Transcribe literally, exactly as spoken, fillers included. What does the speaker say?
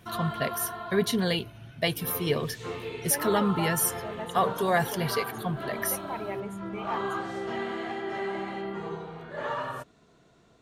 complex, originally Baker Field, is Columbia's outdoor athletic complex.